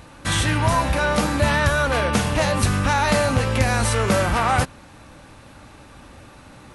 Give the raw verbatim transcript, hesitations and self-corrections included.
She won't come down, her head's high in the castle, her heart